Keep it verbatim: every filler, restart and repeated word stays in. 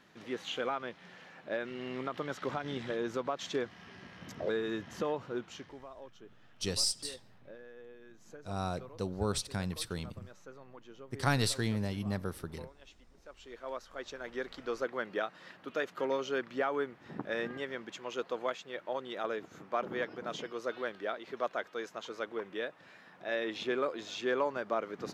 Dwie strzelamy. Natomiast kochani, zobaczcie, co przykuwa oczy. Just uh, the worst kind of screaming. The kind of screaming that you never forget. Przyjechała, słuchajcie, na gierki do Zagłębia. Tutaj w kolorze białym, nie wiem, być może to właśnie oni, ale w barwie jakby naszego Zagłębia i chyba tak, to jest nasze Zagłębie. Zielo, zielone barwy to